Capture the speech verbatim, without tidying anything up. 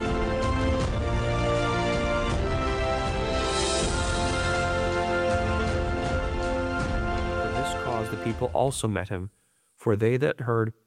For this cause the people also met him, for they that heard